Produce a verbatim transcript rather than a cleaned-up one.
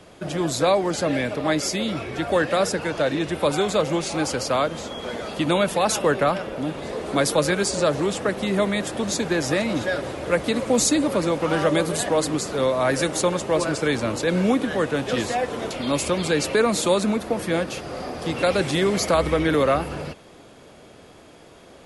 De usar o orçamento, mas sim de cortar a secretaria, de fazer os ajustes necessários, que não é fácil cortar, né? Mas fazer esses ajustes para que realmente tudo se desenhe, para que ele consiga fazer o planejamento dos próximos, a execução nos próximos três anos. É muito importante isso. Nós estamos é, esperançosos e muito confiantes que cada dia o Estado vai melhorar.